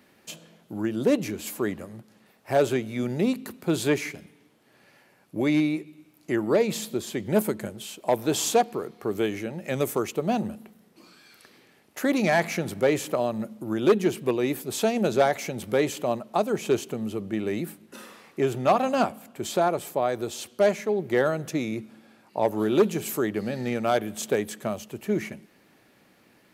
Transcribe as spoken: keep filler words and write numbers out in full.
Religious freedom has a unique position. We erase the significance of this separate provision in the First Amendment. Treating actions based on religious belief the same as actions based on other systems of belief is not enough to satisfy the special guarantee of religious freedom in the United States Constitution.